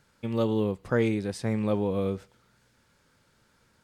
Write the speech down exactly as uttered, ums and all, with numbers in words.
same level of praise, the same level of